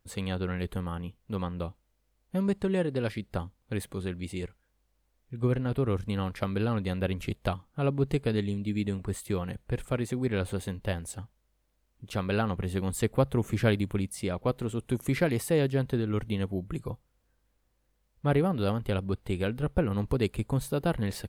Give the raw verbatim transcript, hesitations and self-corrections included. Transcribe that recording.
segnato nelle tue mani? Domandò. È un bettoliere della città, rispose il visir. Il governatore ordinò a un ciambellano di andare in città, alla bottega dell'individuo in questione, per far eseguire la sua sentenza. Il ciambellano prese con sé quattro ufficiali di polizia, quattro sottufficiali e sei agenti dell'ordine pubblico. Ma arrivando davanti alla bottega, il drappello non poté che constatarne il